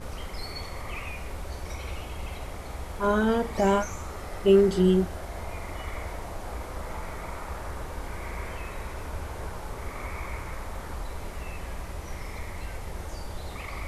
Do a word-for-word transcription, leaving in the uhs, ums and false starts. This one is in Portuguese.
Ah, tá. Entendi.